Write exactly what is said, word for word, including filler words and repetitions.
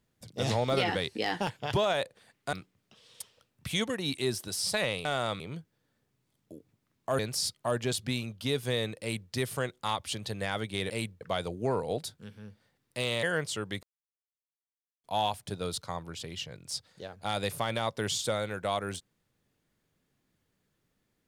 That's a whole nother yeah, debate. Yeah. But um, puberty is the same. Um, our parents are just being given a different option to navigate it by the world, mm-hmm. and parents are becoming off to those conversations. Yeah. Uh, they find out their son or daughter's